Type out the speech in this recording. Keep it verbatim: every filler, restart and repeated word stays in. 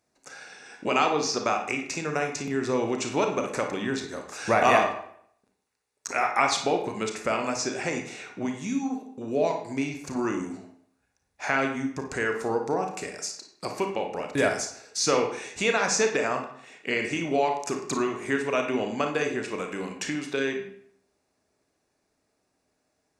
When I was about eighteen or nineteen years old, which was wasn't but a couple of years ago, right? Uh, yeah. I, I spoke with Mister Fallon. I said, "Hey, will you walk me through how you prepare for a broadcast, a football broadcast?" Yeah. So he and I sat down, and he walked th- through. Here's what I do on Monday. Here's what I do on Tuesday.